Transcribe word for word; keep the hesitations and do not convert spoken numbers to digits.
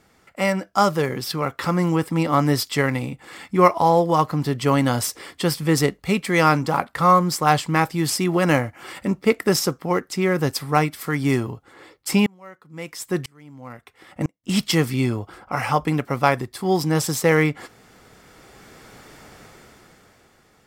and others who are coming with me on this journey. You are all welcome to join us. Just visit patreon.com slash Matthew C. Winner and pick the support tier that's right for you. Teamwork makes the dream work, and each of you are helping to provide the tools necessary